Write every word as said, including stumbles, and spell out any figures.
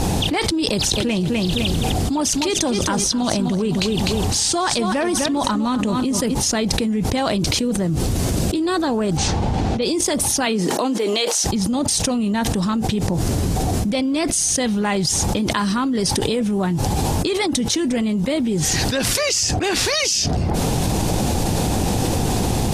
Let me explain. Mosquitoes are small and weak, so a very small amount of insecticide can repel and kill them. In other words, the insecticide on the nets is not strong enough to harm people. The nets save lives and are harmless to everyone, even to children and babies. The fish! The fish!